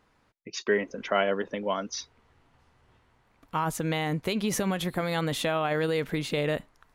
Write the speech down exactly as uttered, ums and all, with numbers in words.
experience and try everything once. Awesome, man. Thank you so much for coming on the show. I really appreciate it.